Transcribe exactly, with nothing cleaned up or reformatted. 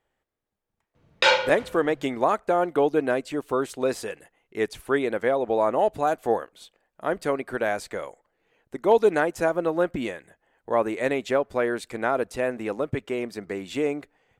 Thanks for making Locked On Golden Knights your first listen. It's free and available on all platforms. I'm Tony Cardasco. The Golden Knights have an Olympian. While the N H L players cannot attend the Olympic Games in Beijing,